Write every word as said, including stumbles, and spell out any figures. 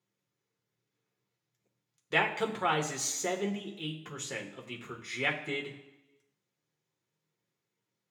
That comprises seventy-eight percent of the projected